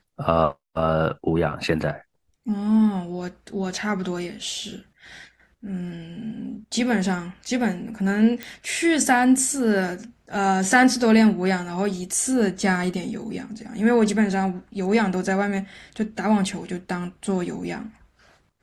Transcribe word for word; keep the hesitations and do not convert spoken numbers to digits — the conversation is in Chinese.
呃呃，无氧现在。哦，我我差不多也是，嗯，基本上基本可能去三次，呃，三次都练无氧，然后一次加一点有氧，这样，因为我基本上有氧都在外面就打网球，就当做有氧。